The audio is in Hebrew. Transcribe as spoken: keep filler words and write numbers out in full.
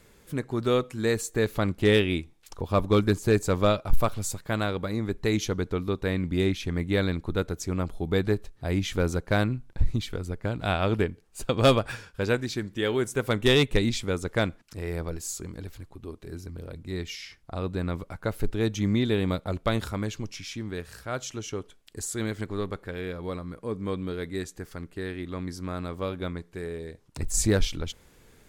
נקודות לסטפן קרי. כוכב גולדן סטייט עבר, הפך לשחקן ה-ארבעים ותשע בתולדות ה-אן בי איי שמגיע לנקודת הציון המכובדת. האיש והזקן, האיש והזקן, אה, ארדן, סבבה. חשבתי שהם תיארו את סטפן קרי כאיש והזקן. אה, אבל עשרים אלף נקודות, איזה מרגש. ארדן עקף את רג'י מילר עם אלפיים חמש מאות שישים ואחת שלשות. עשרים אלף נקודות בקריירה, וואלה, מאוד מאוד מרגש. סטפן קרי לא מזמן עבר גם את, את שיא השלש.